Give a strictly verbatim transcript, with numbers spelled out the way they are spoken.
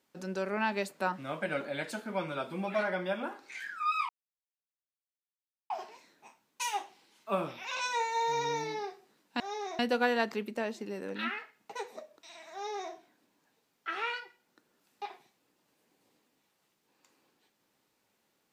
tontorrona que está. No, pero el hecho es que cuando la tumbo para cambiarla... Oh. Voy a tocarle la tripita a ver si le duele.